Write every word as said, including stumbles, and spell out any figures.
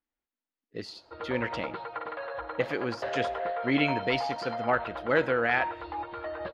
is to entertain. If it was just reading the basics of the markets, where they're at,